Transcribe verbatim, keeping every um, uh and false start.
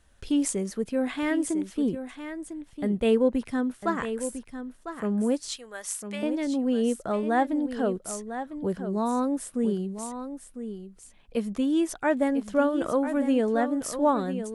pieces with your hands and feet, and they will become flax, from which you must spin and weave eleven coats with long sleeves. If these are then thrown over the eleven swans,